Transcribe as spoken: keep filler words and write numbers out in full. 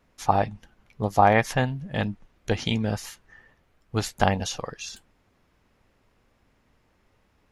Leviathan and Behemoth with dinosaurs.